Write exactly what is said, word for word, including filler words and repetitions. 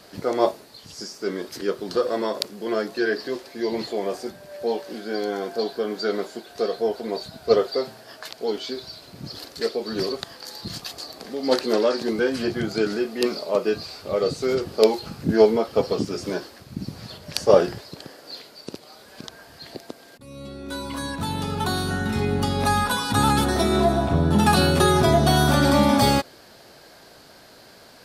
yıkama sistemi yapıldı ama buna gerek yok. Yolun sonrası üzerine, tavukların üzerine su tutarak, hortumla su tutarak da o işi yapabiliyoruz. Bu makineler günde yedi yüz elli bin adet arası tavuk yolma kapasitesine sahip.